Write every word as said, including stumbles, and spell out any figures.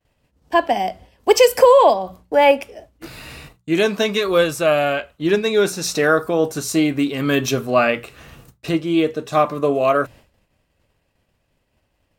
puppet, which is cool. Like, you didn't think it was uh, you didn't think it was hysterical to see the image of like Piggy at the top of the water?